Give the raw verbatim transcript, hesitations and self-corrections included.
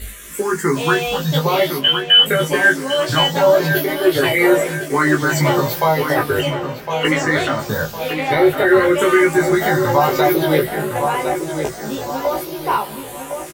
Forward to a great fucking July, to a great fucking out there. Don't fall in your hands while you're messing with those firecrackers. Stay safe out there. Now let's talk about what's up this weekend. The box office weekend.